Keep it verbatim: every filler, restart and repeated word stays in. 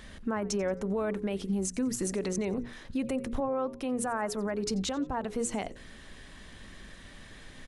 My dear, at the word of making his goose as good as new, you'd think the poor old king's eyes were ready to jump out of his head.